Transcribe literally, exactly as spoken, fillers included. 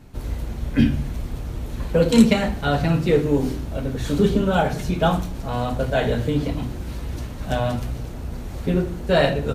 那么今天啊，想借助呃这个《使徒行传》二十七章啊，和大家分享，呃，这个在这个。